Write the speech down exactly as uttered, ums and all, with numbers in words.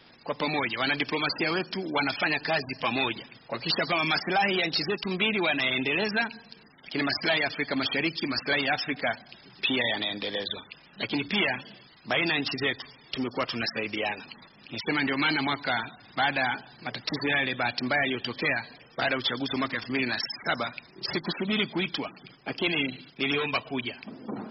kwa pamoja. Wanadiplomasia wetu wanafanya kazi pamoja kuhakikisha kwamba maslahi ya nchi zetu mbili wanaendeleza, lakini maslahi ya Afrika Mashariki, maslahi ya Afrika pia yanaendelezwa. Lakini pia baina ya nchi zetu tumekuwa tunasaidiana. Nisema ndio maana mwaka baada matatizo yale bahati mbaya yaliyotokea baada ya uchaguzi mwaka elfu mbili na saba sikusubiri kuitwa, lakini niliomba kuja.